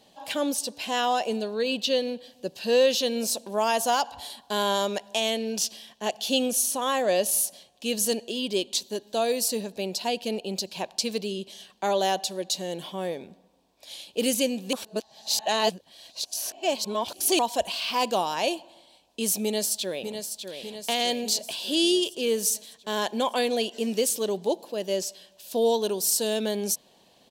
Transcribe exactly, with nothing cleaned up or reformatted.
comes to power in the region, the Persians rise up, um, and uh, King Cyrus gives an edict that those who have been taken into captivity are allowed to return home. It is in this that the prophet Haggai is ministering. ministering. ministering. And he is uh, not only in this little book where there's four little sermons